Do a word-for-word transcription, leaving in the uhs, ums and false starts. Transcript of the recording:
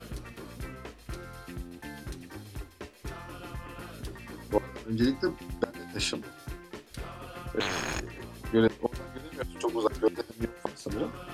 Öncelikle ben de taşındım. Ee, göre, oradan göremiyorsun, çok uzak, gözlerim yok sanırım.